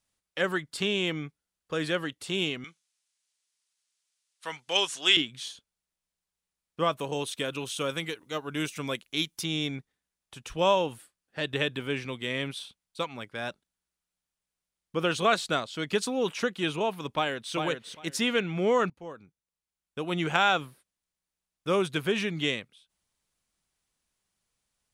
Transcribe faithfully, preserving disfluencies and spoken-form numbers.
every team plays every team from both leagues throughout the whole schedule. So I think it got reduced from like eighteen to twelve head-to-head divisional games, something like that. But there's less now, so it gets a little tricky as well for the Pirates. So Pirates, Pirates. It's even more important that when you have those division games,